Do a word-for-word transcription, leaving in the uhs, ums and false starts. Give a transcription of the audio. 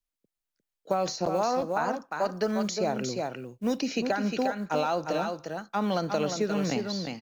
Qualsevol part pot denunciar-lo, notificant-ho a l'altre amb l'antelació d'un mes.